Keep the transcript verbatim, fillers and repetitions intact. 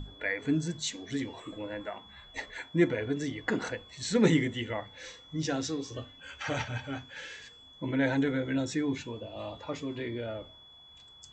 百分之九十九恨共产党，那百分之一更恨，是这么一个地方，你想是不是？我们来看这篇文章最后说的啊，他说这个